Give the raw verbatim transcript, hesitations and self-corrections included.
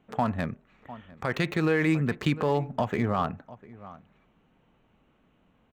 upon him, particularly the people of Iran.